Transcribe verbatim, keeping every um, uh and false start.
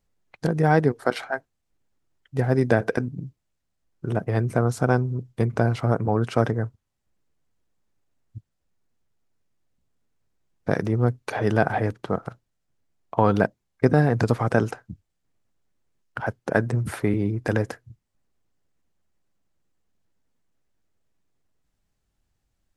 لا دي عادي مفيهاش حاجة. دي عادي، ده هتقدم. لا يعني انت مثلا، انت شهر مولود شهر كام؟ تقديمك هي لا هي بتبقى، اه لا، كده انت دفعة تالتة، هتقدم في تلاتة.